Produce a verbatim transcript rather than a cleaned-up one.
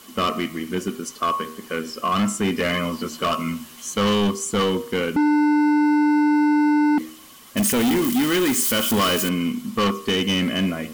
thought we'd revisit this topic because honestly Daniel's just gotten so, so good. And so you, you really specialize in both day game and night